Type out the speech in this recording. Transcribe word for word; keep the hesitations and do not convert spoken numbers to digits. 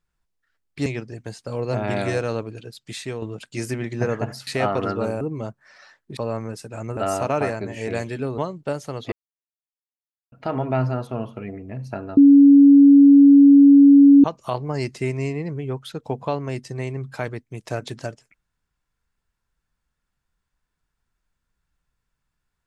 Bir girdi mesela oradan bilgiler He, alabiliriz. Bir şey olur. Gizli bilgiler alırız. Şey yaparız bayağı anladım. değil mi? Falan mesela anladın. Daha Sarar farklı yani. Eğlenceli düşünüyorsun. o zaman. Ben sana sor. Tamam, ben sana sonra sorayım yine senden. Tat alma yeteneğini mi yoksa koku alma yeteneğini mi kaybetmeyi tercih ederdin?